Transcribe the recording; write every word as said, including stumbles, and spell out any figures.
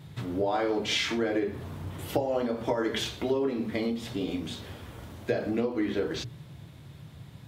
wild, shredded, falling apart, exploding paint schemes that nobody's ever seen.